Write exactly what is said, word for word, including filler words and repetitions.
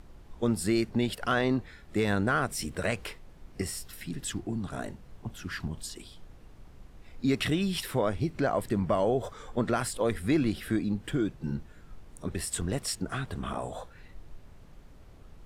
Und seht nicht ein, der Nazi-Dreck ist viel zu unrein und zu schmutzig. Ihr kriecht vor Hitler auf dem Bauch und lasst euch willig für ihn töten. Und bis zum letzten Atemhauch